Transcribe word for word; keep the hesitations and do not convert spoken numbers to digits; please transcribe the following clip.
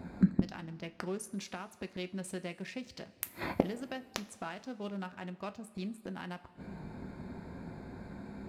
mit einem der größten Staatsbegräbnisse der Geschichte. Elisabeth die Zweite wurde nach einem Gottesdienst in einer